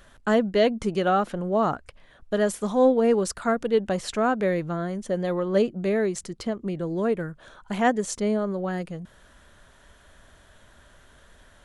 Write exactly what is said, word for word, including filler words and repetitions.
I begged to get off and walk, but as the whole way was carpeted by strawberry vines and there were late berries to tempt me to loiter, I had to stay on the wagon.